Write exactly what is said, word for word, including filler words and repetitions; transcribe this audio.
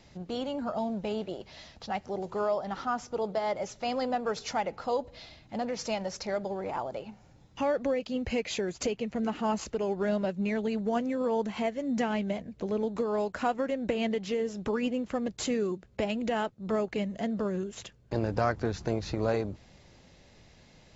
beating her own baby. Tonight, the little girl in a hospital bed as family members try to cope and understand this terrible reality. Heartbreaking pictures taken from the hospital room of nearly one-year-old Heaven Diamond, the little girl covered in bandages, breathing from a tube, banged up, broken, and bruised. And the doctors think she laid